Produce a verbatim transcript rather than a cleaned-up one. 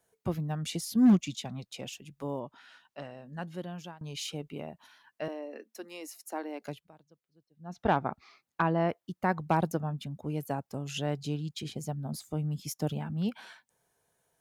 powinnam się smucić, a nie cieszyć, bo e, nadwyrężanie siebie e, to nie jest wcale jakaś bardzo pozytywna sprawa. Ale i tak bardzo Wam dziękuję za to, że dzielicie się ze mną swoimi historiami.